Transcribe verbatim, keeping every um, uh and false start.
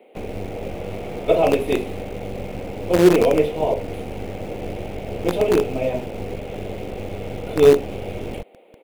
ก็ทำเลยสิก็รู้อยู่ว่าไม่ชอบไม่ชอบอยู่ทำไมอ่ะคือ